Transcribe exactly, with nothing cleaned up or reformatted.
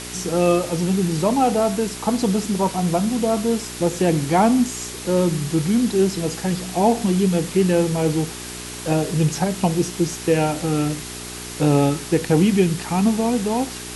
äh, also wenn du im Sommer da bist, kommt so ein bisschen drauf an, wann du da bist, was ja ganz äh, berühmt ist, und das kann ich auch nur jedem empfehlen, der mal so äh, in dem Zeitraum ist, ist der, äh, äh, der Caribbean Carnival dort.